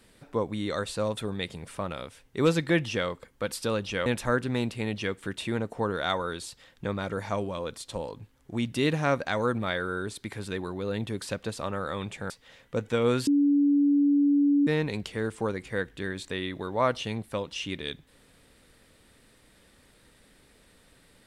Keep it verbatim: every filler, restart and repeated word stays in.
what we ourselves were making fun of. It was a good joke, but still a joke, and it's hard to maintain a joke for two and a quarter hours, no matter how well it's told. We did have our admirers because they were willing to accept us on our own terms, but those in and care for the characters they were watching felt cheated.